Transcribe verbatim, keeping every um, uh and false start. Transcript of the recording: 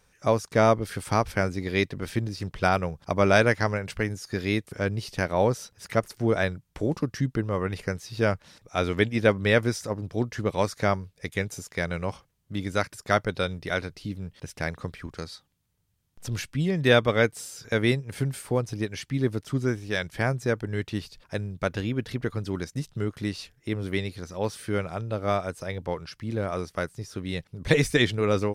Ausgabe für Farbfernsehgeräte befindet sich in Planung, aber leider kam ein entsprechendes Gerät äh, nicht heraus. Es gab wohl ein Prototyp, bin mir aber nicht ganz sicher. Also wenn ihr da mehr wisst, ob ein Prototyp herauskam, ergänzt es gerne noch. Wie gesagt, es gab ja dann die Alternativen des kleinen Computers. Zum Spielen der bereits erwähnten fünf vorinstallierten Spiele wird zusätzlich ein Fernseher benötigt. Ein Batteriebetrieb der Konsole ist nicht möglich, ebenso wenig das Ausführen anderer als eingebauten Spiele. Also es war jetzt nicht so wie ein PlayStation oder so.